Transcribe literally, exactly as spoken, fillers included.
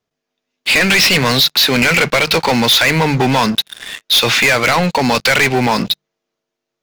Henry Simmons se unió al reparto como Simon Beaumont, Sophia Brown como Terry Beaumont.